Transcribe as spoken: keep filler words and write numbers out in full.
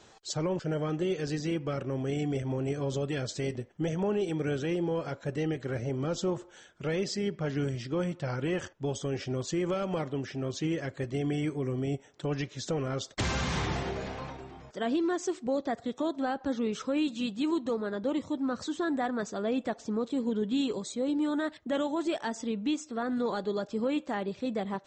سلام شنونده عزیزی، برنامه مهمانی آزادی هستید. مهمان امروزه ما اکادمیک رحیم مسعود، رئیس پژوهشگاه تاریخ، باستانشناسی و مردم شناسی اکادمی علوم تاجیکستان است. رحیم مسعود با تحقیقات و پژوهش‌های جدی و دامنه‌دار خود مخصوصاً در مسئله تقسیمات حدودی آسیای میانه در آغاز عصر بیست و ناعدالتی‌های تاریخی در حق